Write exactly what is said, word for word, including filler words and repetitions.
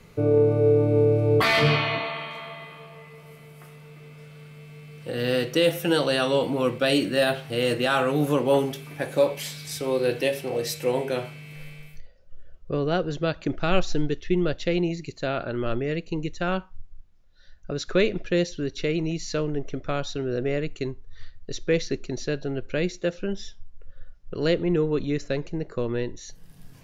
Uh, definitely a lot more bite there. Uh, they are overwound pickups, so they're definitely stronger. Well, that was my comparison between my Chinese guitar and my American guitar. I was quite impressed with the Chinese sound in comparison with the American, especially considering the price difference. But let me know what you think in the comments.